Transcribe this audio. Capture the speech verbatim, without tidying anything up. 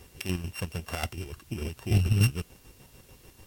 seeing something crappy look really cool. Mm-hmm. Because